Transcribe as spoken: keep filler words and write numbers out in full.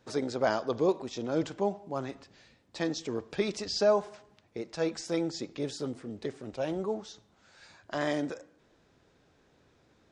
things about the book which are notable. One, it tends to repeat itself. It takes things, it gives them from different angles. And